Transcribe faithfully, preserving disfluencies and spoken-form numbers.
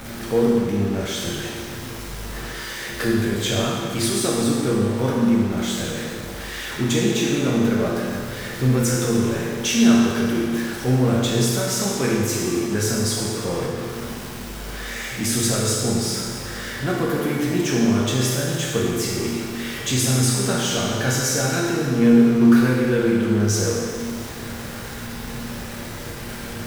Porc din naștere. Când trecea, Iisus a văzut pe un porc din naștere. Ucenicii lui l-au întrebat: Învățătorule, cine a păcătuit, omul acesta sau părinții lui, de s-a născut porc? Iisus a răspuns: N-a păcătuit nici omul acesta, nici părinții lui, ci s-a născut așa ca să se arate în el lucrările lui Dumnezeu.